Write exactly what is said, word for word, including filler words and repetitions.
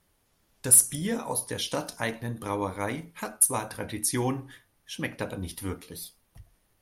Das Bier aus der stadteigenen Brauerei hat zwar Tradition, schmeckt aber nicht wirklich.